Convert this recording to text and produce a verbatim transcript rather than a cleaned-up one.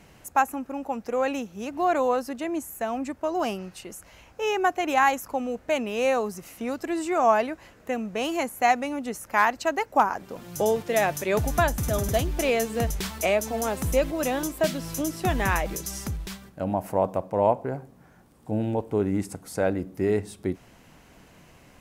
passam por um controle rigoroso de emissão de poluentes. E materiais como pneus e filtros de óleo também recebem o descarte adequado. Outra preocupação da empresa é com a segurança dos funcionários. É uma frota própria, com um motorista, com C L T, respeito.